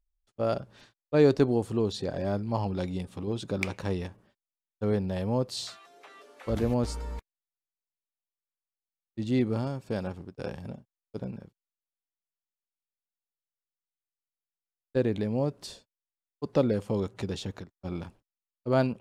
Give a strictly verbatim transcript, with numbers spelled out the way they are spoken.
ف ريو تبغوا فلوس يا عيال، ما هم لاقيين فلوس، قال لك هيا سوي لنا ايموتس، والريموتس تجيبها فينها في البداية هنا، تشتري الايموت وتطلع فوقك كذا شكل فلة. طبعا